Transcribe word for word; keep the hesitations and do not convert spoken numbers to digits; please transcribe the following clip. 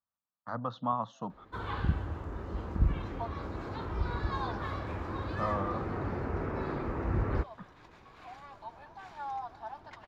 باحب أسمعها الصبح. الصبح. آه.